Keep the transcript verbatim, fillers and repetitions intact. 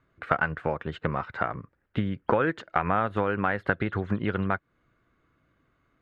verantwortlich gemacht haben. Die Goldammer soll Meister Beethoven ihren